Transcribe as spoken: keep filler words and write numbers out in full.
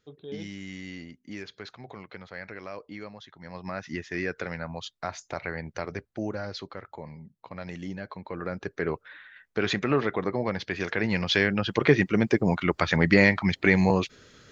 Ok. Y, y después como con lo que nos habían regalado íbamos y comíamos más y ese día terminamos hasta reventar de pura azúcar con, con anilina, con colorante, pero, pero siempre lo recuerdo como con especial cariño, no sé, no sé por qué, simplemente como que lo pasé muy bien con mis primos,